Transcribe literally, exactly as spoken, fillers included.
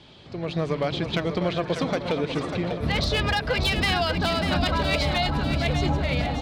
Tu można zobaczyć, czego tu można posłuchać przede wszystkim. W zeszłym roku nie było, to zobaczyłyśmy, co tutaj się dzieje.